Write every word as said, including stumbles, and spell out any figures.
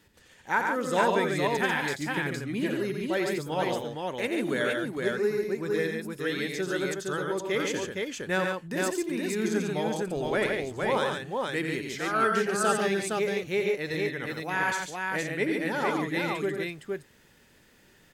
After resolving the attacks, you can immediately place the model anywhere within three inches of its current location. Now, this can be used in multiple ways. One, maybe a charge into something, something hit, and then you're going to flash, and maybe now you're getting to a